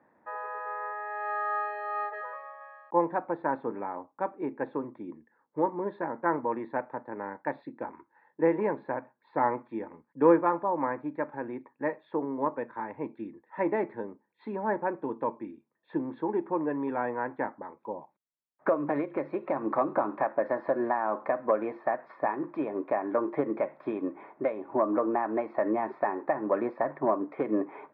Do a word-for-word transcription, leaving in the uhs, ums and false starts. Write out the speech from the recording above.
กองทัพประชาชนลาวกับเอกชนจีนร่วมมือสร้างตั้งบริษัทพัฒนากสิกรรมและเลี้ยงสัตว์สางเจียงโดยวางเป้าหมายที่จะผลิตและส่งงัวไปขายให้จีนให้ได้ถึง สี่ร้อยพัน ตัวต่อปีซึ่งสูงริพลเงินมีรายงานจากบางกอกกรมผลิตกสิกรรมของกองทัพประชาชนลาวกับบริษัทสางเจียงการลงทุนจากจีนได้ร่วมลงนามในสัญญาสร้างตั้งบริษัทร่วมทุน